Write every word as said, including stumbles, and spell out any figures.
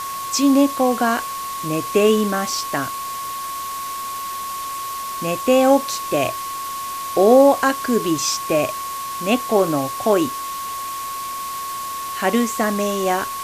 子猫が寝ていました。寝て起きて大あくびして猫の恋。春雨や